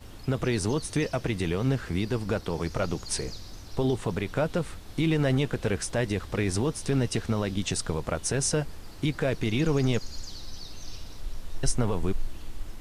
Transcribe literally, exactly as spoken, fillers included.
на производстве определенных видов готовой продукции, полуфабрикатов или на некоторых стадиях производственно-технологического процесса и кооперирование местного выпуска.